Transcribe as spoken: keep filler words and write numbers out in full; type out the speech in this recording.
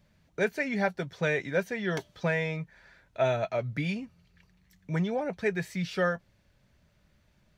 let's say you have to play, let's say you're playing uh, a B. When you want to play the C sharp,